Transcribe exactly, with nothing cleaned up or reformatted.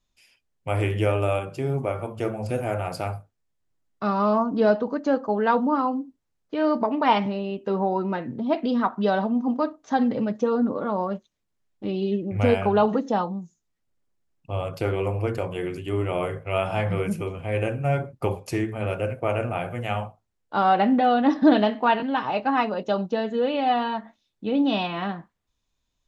Mà hiện giờ là chứ bà không chơi môn thể thao nào sao? Ờ, giờ tôi có chơi cầu lông á không? Chứ bóng bàn thì từ hồi mà hết đi học giờ là không không có sân để mà chơi nữa rồi. Thì chơi cầu Mà lông với chồng. ờ, chơi cầu lông với chồng vậy thì vui rồi. Rồi hai người thường hay đánh ờ, cùng team hay là đánh qua đánh lại với nhau? Ờ, đánh đơn á, đánh qua đánh lại có hai vợ chồng chơi dưới ờ, dưới nhà.